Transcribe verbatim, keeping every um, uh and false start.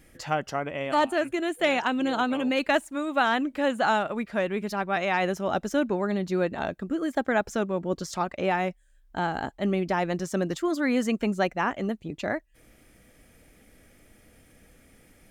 T- try to A I. That's what I was gonna say. I'm gonna I'm gonna make us move on because uh we could we could talk about A I this whole episode, but we're gonna do a, a completely separate episode where we'll just talk A I uh and maybe dive into some of the tools we're using, things like that in the future.